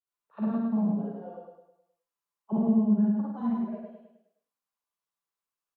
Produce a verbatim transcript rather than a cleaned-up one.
ภาพออกแล้วเธอเออแล้วสไตล์แบบ